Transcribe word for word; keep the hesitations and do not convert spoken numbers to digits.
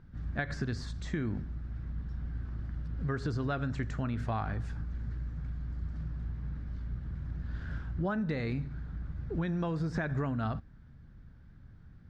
Exodus two, verses eleven through twenty-five. One day, when Moses had grown up,